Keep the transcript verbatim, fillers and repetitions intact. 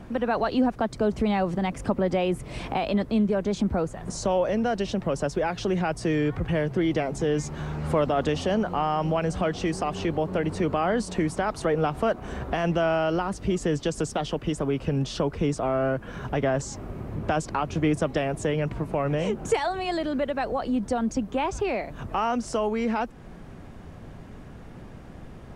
A bit about what you have got to go through now over the next couple of days uh, in, in the audition process. So in the audition process, we actually had to prepare three dances for the audition. Um, one is hard shoe, soft shoe, both thirty-two bars, two steps, right and left foot. And the last piece is just a special piece that we can showcase our, I guess, best attributes of dancing and performing. Tell me a little bit about what you've done to get here. Um, so we had